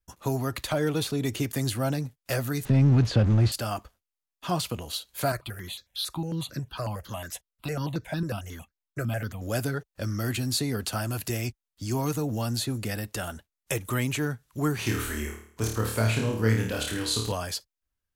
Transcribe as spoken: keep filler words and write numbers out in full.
who work tirelessly to keep things running, everything would suddenly stop. Hospitals, factories, schools, and power plants, they all depend on you. No matter the weather, emergency, or time of day, you're the ones who get it done. At Grainger, we're here for you with professional-grade industrial supplies.